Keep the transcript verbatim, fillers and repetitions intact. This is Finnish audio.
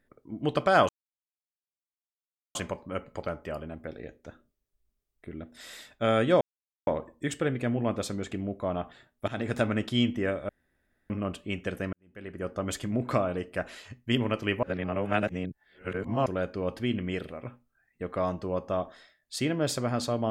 Mutta pääosin potentiaalinen peli, että kyllä. Öö, joo, yksi peli, mikä mulla on tässä myöskin mukana, vähän niin kuin tämmöinen kiintiö non-entertainmentin peli piti ottaa myöskin mukaan, eli viime vuonna tuli Valtelina, niin tulee tuo Twin Mirror, joka on tuota, siinä mielessä vähän sama